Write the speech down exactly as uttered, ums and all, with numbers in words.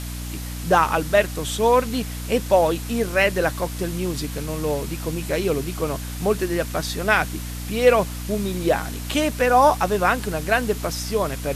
da Alberto Sordi, e poi il re della cocktail music, non lo dico mica io, lo dicono molti degli appassionati, Piero Umiliani, che però aveva anche una grande passione per